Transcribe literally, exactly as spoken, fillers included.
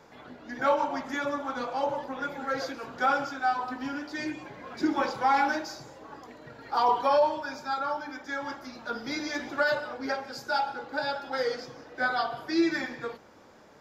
You know what we're dealing with, an over-proliferation of guns in our community, too much violence. Our goal is not only to deal with the immediate threat, but we have to stop the pathways that are feeding the